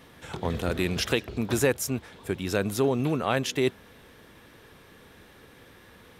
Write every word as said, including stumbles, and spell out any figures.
Unter den strikten Gesetzen, für die sein Sohn nun einsteht,